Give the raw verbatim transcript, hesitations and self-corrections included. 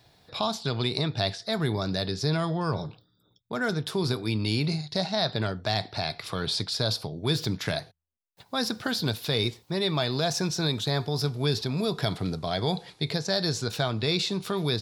positively impacts everyone that is in our world. What are the tools that we need to have in our backpack for a successful wisdom trek? Well, as a person of faith, many of my lessons and examples of wisdom will come from the Bible because that is the foundation for wisdom